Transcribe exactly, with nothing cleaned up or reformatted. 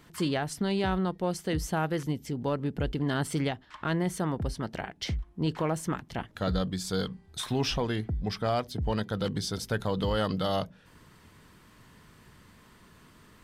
Jasno i javno postaju saveznici u borbi protiv nasilja, a ne samo posmatrači. Nikola smatra. Kada bi se slušali muškarci, ponekada bi se stekao dojam da